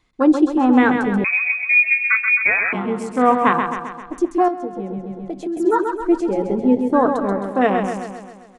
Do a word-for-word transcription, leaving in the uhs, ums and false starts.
When she came out to him in his straw hat, it occurred to him that she was much prettier than he had thought her at first.